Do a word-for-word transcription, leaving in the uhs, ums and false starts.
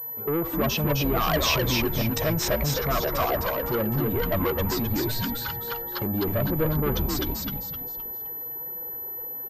All flushing of the eyes should be within ten seconds travel time for immediate emergency use. In the event of an emergency,